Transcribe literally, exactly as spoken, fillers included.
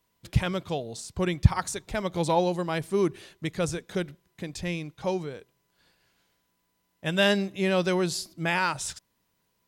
chemicals, putting toxic chemicals all over my food because it could contain COVID. And then, you know, there was masks.